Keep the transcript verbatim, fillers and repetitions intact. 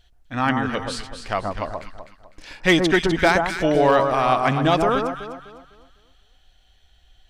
And I'm your host, Calvin Park. Hey, it's great to be back for uh, another